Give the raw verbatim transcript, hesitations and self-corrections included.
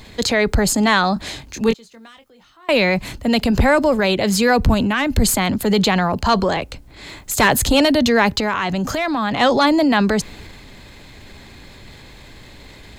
military personnel, which is dramatically higher than the comparable rate of zero point nine percent for the general public. Stats Canada Director Ivan Claremont outlined the numbers